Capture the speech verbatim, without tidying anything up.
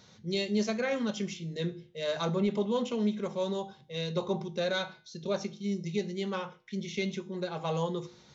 Nie, nie zagrają na czymś innym e, albo nie podłączą mikrofonu e, do komputera w sytuacji, kiedy nie ma pięćdziesięciu kunde Avalonów,